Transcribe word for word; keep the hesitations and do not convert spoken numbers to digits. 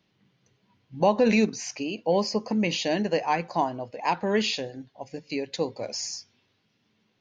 Bogolyubsky also commissioned the icon of the apparition of the Theotokos.